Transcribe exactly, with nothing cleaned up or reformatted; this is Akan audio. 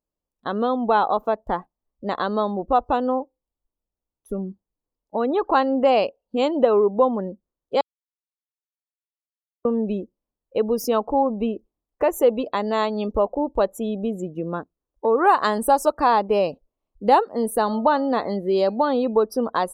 amambɔ a ɔfata na amambɔ papa no tum. Ɔnye kwan dɛ hɛn dawrubɔ mu no yɛ bi, ebusuakuw bi, kasa bi anaa nyimpakuw pɔtee bi dzi dwuma. Owura Ansa so kaa dɛ dɛm nsɛmbɔn na ndzeyɛɛ bɔn yi botum as